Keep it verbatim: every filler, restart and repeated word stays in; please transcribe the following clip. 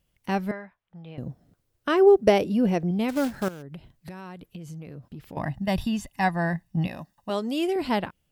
ever knew. I will bet you have never heard God is new before, that he's ever new. Well, neither had I.